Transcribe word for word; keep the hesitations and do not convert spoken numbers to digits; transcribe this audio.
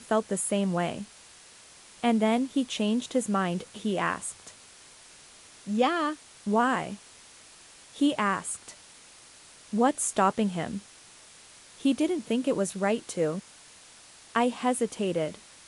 felt the same way. And then he changed his mind, he asked. Yeah, why? He asked. What's stopping him? He didn't think it was right to. I hesitated.